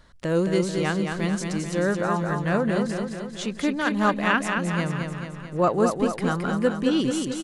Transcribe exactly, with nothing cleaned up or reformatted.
Though this young prince deserved all her notice, she could not help asking him what was become of the beast.